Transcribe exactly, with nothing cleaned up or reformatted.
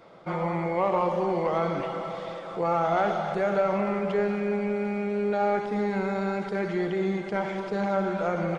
ورضوا عنه وأعد لهم جنات تجري تحتها الأنهار